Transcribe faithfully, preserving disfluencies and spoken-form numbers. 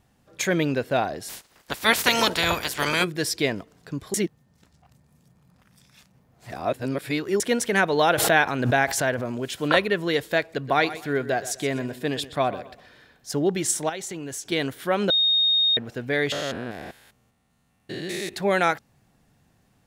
Trimming the thighs. The first thing we'll do is remove the skin completely. Skins can have a lot of fat on the back side of them, which will negatively affect the bite through of that skin and the finished product. So we'll be slicing the skin from the side with a very torn ox.